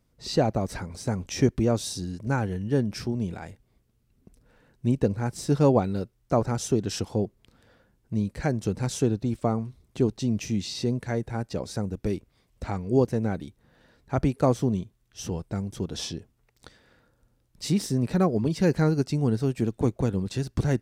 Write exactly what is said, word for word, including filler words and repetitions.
下到场上，却不要使那人认出你来。你等他吃喝完了，到他睡的时候，你看准他睡的地方，就进去掀开他脚上的被，躺卧在那里，他必告诉你所当做的事。其实你看到我们一开始看到这个经文的时候，就觉得怪怪的，我们其实不太